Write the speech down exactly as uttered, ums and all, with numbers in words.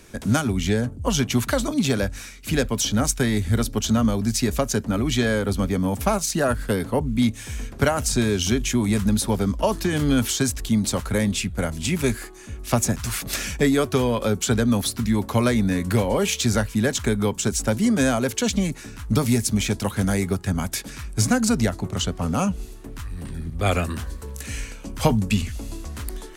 Na luzie o życiu w każdą niedzielę. Chwilę po trzynastej rozpoczynamy audycję Facet na luzie. Rozmawiamy o pasjach, hobby, pracy, życiu. Jednym słowem o tym wszystkim, co kręci prawdziwych facetów. I oto przede mną w studiu kolejny gość. Za chwileczkę go przedstawimy, ale wcześniej dowiedzmy się trochę na jego temat. Znak zodiaku, proszę pana? Baran. Hobby?